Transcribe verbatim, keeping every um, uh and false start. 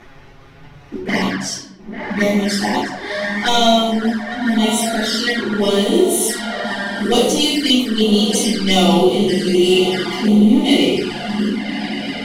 that very much that. Um, the next question was, what do you think we need to know in the beauty community?